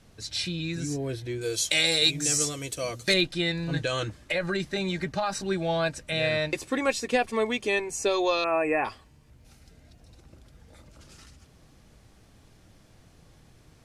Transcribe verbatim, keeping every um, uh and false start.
There's cheese. You always do this. Eggs. You never let me talk. Bacon. I'm done. Everything you could possibly want, and yeah. It's pretty much the cap to my weekend, so, uh, yeah.